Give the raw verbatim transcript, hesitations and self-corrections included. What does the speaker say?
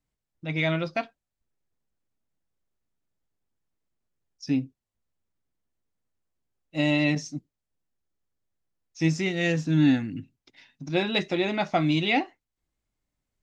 ¿De qué ganó el Oscar? Sí. Es, sí, sí, es... mm, trata la historia de una familia